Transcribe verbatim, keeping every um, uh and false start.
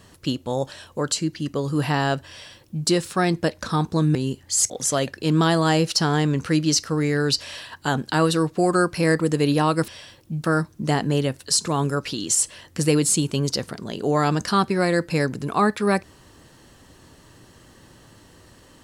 people or two people who have different but complementary skills. Like in my lifetime and previous careers, um, I was a reporter paired with a videographer. That made a stronger piece because they would see things differently. Or I'm a copywriter paired with an art director.